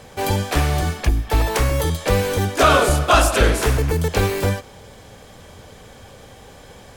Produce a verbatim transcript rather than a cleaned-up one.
Ghostbusters!